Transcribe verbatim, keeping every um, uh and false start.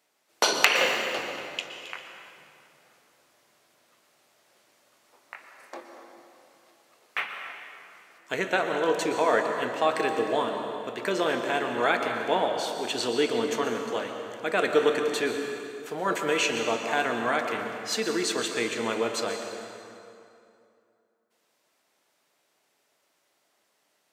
I hit that one a little too hard and pocketed the one, but because I am pattern racking balls, which is illegal in tournament play, I got a good look at the two. For more information about pattern racking, see the resource page on my website.